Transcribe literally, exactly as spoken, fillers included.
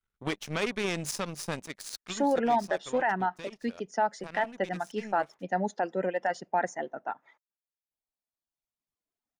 suur loom peab surema, et kütid saaksid kätte tema kihvad, mida mustal turul edasi parseldada.